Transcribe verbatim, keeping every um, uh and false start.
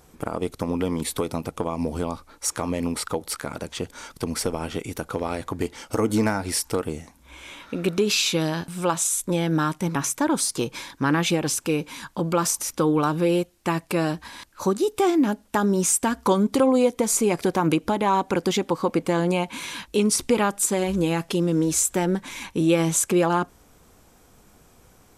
Právě k tomuhle místu je tam taková mohyla z kamenů skautská, takže k tomu se váže i taková jakoby rodinná historie. Když vlastně máte na starosti manažersky oblast Toulavy, tak chodíte na ta místa, kontrolujete si, jak to tam vypadá, protože pochopitelně inspirace nějakým místem je skvělá.